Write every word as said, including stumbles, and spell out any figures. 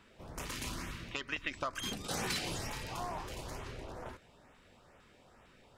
Okay, bleeding top.